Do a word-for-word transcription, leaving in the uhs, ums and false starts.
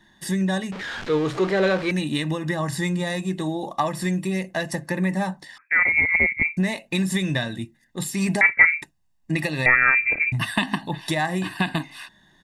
Swing डाली, तो उसको क्या लगा कि नहीं ये बॉल भी आउट स्विंग ही आएगी, तो वो आउट स्विंग के अ, चक्कर में था, उसने इन स्विंग डाल दी, तो सीधा निकल गया। वो क्या ही